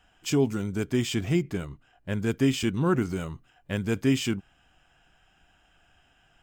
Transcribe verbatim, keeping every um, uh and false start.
children, that they should hate them, and that they should murder them, and that they should